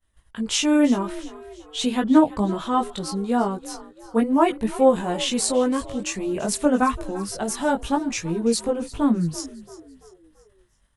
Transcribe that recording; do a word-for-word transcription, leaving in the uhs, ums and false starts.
And sure enough, she had not gone a half dozen yards, when right before her she saw an apple tree as full of apples as her plum tree was full of plums.